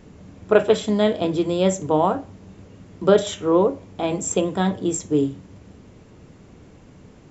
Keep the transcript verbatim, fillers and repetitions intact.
Professional Engineers Board, Birch Road and Sengkang East Way.